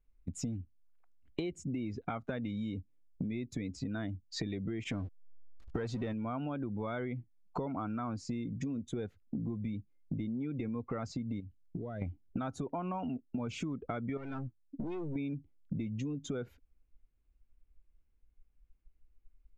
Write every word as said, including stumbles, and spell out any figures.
eighteen. Eight days after the year, May twenty-ninth, celebration, President Muhammadu Buhari come announce say June twelfth go be the New Democracy Day. Why? Na to honor Moshood Abiola wey win the June twelfth